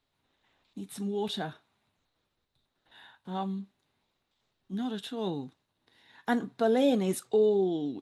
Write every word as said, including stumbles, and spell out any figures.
Need some water. Um, not at all. And Berlin is all